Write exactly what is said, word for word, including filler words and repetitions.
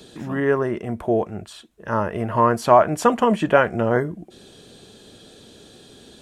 really important uh, in hindsight. And sometimes you don't know